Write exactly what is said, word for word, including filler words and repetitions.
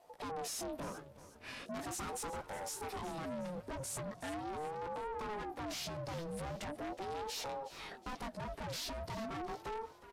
Sida. Nakasaan sa batas na kailangan pagsangay ng dalawang porsyento ng population o tatlong porsyento ng mga